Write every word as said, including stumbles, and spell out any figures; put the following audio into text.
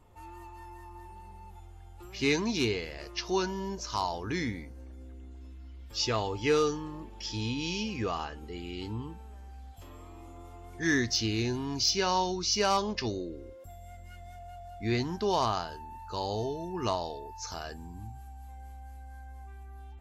平野春草绿，小鹰啼远林。日晴潇湘渚，云断狗篓岑。